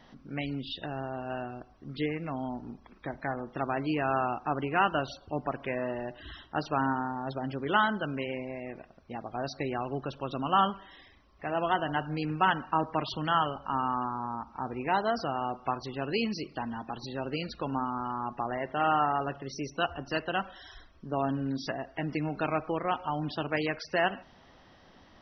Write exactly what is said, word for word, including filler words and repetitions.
menys eh, gent o que, que treballi a, a brigades o perquè es, va, es van jubilant. També hi ha vegades que hi ha algú que es posa malalt. Cada vegada ha anat minvant el personal a, a brigades, a Parcs i Jardins, i tant a Parcs i Jardins com a paleta, electricista, etcètera. Doncs hem tingut que recórrer a un servei extern.